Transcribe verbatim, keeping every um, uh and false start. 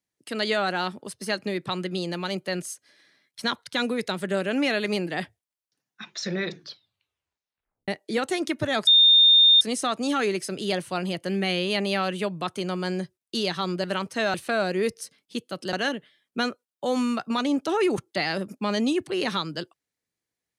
kunna göra, och speciellt nu i pandemin när man inte ens knappt kan gå utanför dörren mer eller mindre. Absolut. Jag tänker på det också. Så ni sa att ni har ju liksom erfarenheten med er. Ni har jobbat inom en e-handleverantör förut, hittat leverantörer. Men om man inte har gjort det, man är ny på e-handel,